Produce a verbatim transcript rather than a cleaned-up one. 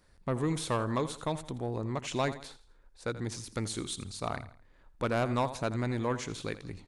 "My rooms are most comfortable and much liked," said Missus Bensusan, sighing, "but I have not had many lodgers lately."